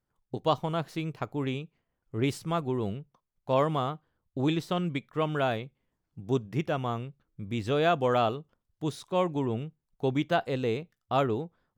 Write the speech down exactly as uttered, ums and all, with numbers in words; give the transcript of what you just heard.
উপাসনা সিং ঠাকুৰী, ৰিশ্মা গুৰুং, কৰ্মা, উইলছন বিক্ৰম ৰায়, বুদ্ধি তামাং, বিজয়া বৰাল, পুষ্কৰ গুৰুং, কবিতা এলে আৰু